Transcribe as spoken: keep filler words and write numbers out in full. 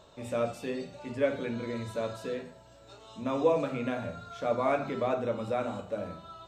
हिसाब से, हिजरा कैलेंडर के हिसाब से नौवां महीना है, शाबान के बाद रमज़ान आता है।